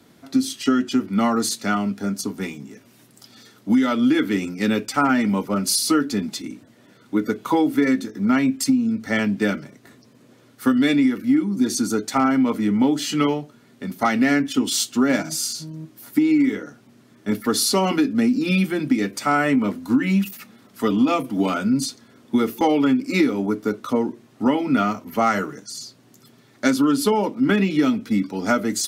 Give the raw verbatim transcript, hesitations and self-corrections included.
Baptist Church of Norristown, Pennsylvania. We are living in a time of uncertainty with the COVID nineteen pandemic. For many of you, this is a time of emotional and financial stress, fear, and for some it may even be a time of grief for loved ones who have fallen ill with the coronavirus. As a result, many young people have experienced